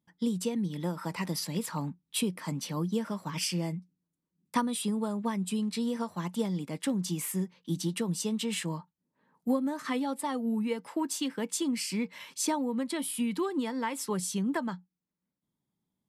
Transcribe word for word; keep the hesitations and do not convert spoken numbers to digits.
利坚米勒和他的随从去恳求耶和华施恩。他们询问万军之耶和华殿里的众祭司以及众先知说，我们还要在五月哭泣和禁食，像我们这许多年来所行的吗？